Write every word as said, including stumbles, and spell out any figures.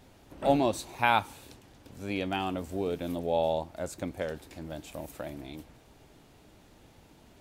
almost half the amount of wood in the wall as compared to conventional framing.